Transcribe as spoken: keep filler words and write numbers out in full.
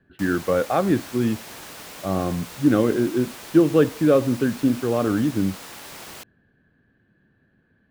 here, but obviously, um, you know, it it feels like two thousand thirteen for a lotta reasons.